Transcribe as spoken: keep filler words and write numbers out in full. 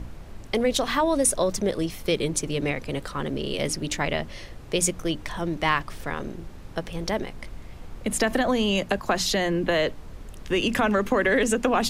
And Rachel, how will this ultimately fit into the American economy as we try to basically come back from a pandemic? It's definitely a question that the econ reporters at the Washington